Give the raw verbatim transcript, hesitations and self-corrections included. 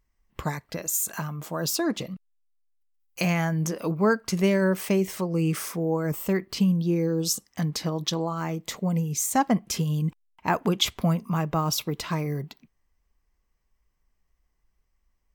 practice um, for a surgeon, and worked there faithfully for thirteen years until July twenty seventeen, at which point my boss retired.